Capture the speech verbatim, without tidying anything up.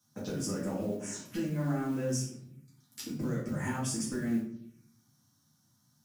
There's like a whole thing around this. Perhaps experience